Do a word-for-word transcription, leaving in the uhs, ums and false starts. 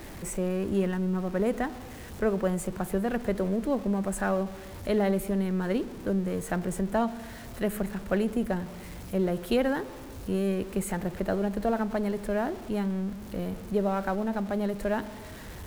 Y en la misma papeleta, pero que pueden ser espacios de respeto mutuo, como ha pasado en las elecciones en Madrid, donde se han presentado tres fuerzas políticas en la izquierda que, que se han respetado durante toda la campaña electoral y han eh, llevado a cabo una campaña electoral